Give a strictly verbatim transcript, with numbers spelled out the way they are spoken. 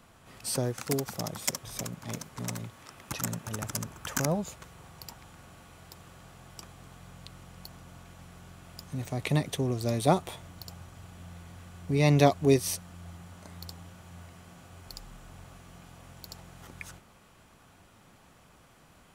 So four, five, six, seven, eight, nine, ten, eleven, twelve. And if I connect all of those up, we end up with